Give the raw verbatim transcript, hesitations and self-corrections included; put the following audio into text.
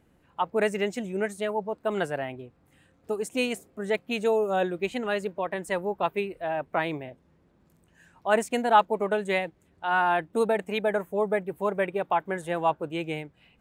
आपको residential units जो हैं वो बहुत कम नज़र आएंगे। तो इसलिए इस प्रोजेक्ट की जो लोकेशन वाइज इंपॉर्टेंस है वो काफ़ी प्राइम है। और इसके अंदर आपको टोटल जो है टू बेड, थ्री बेड और फोर बेड फोर बेड के अपार्टमेंट्स जो हैं वो आपको दिए गए हैं।